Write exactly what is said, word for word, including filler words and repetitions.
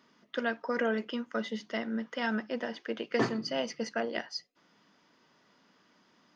Tuleb korralik infosüsteem, me teame edaspidi, kes on sees, kes väljas.